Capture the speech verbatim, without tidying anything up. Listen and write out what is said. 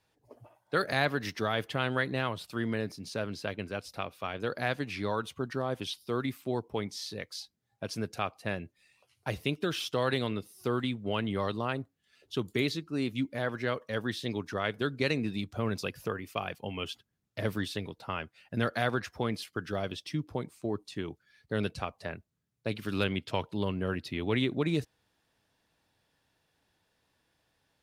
Their average drive time right now is three minutes and seven seconds. That's top five. Their average yards per drive is thirty-four point six. That's in the top ten. I think they're starting on the thirty-one yard line. So basically, if you average out every single drive, they're getting to the opponents like thirty-five almost every single time. And their average points per drive is two point four two. They're in the top ten. Thank you for letting me talk a little nerdy to you. What do you, what do you